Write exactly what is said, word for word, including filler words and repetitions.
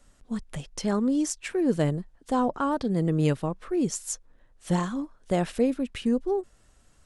What they tell me is true, then. Thou art an enemy of our priests. Thou, their favorite pupil?